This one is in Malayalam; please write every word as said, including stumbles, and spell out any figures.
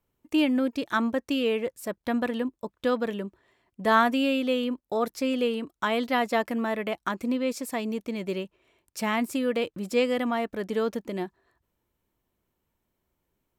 ആയിരത്തിഎണ്ണൂറ്റിഅമ്പത്തിഏഴ് സെപ്റ്റംബറിലും ഒക്ടോബറിലും ദാതിയയിലെയും ഓർച്ചയിലെയും അയൽരാജാക്കന്മാരുടെ അധിനിവേശസൈന്യത്തിനെതിരെ ഝാൻസിയുടെ വിജയകരമായ പ്രതിരോധത്തിന്